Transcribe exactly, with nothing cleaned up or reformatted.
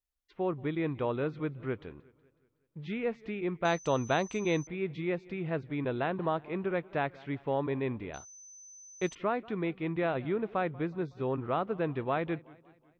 four billion dollars with Britain. G S T impact on banking. N P A G S T has been a landmark indirect tax reform in India. It tried to make India a unified business zone rather than divided